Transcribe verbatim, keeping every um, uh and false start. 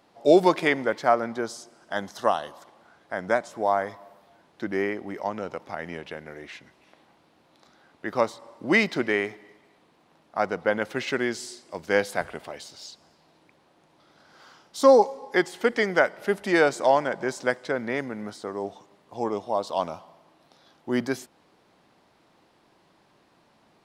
overcame the challenges, and thrived. And that's why today we honor the pioneer generation. Because we today are the beneficiaries of their sacrifices. So it's fitting that fifty years on at this lecture, named in Mister Ho Rehua's honor, we dis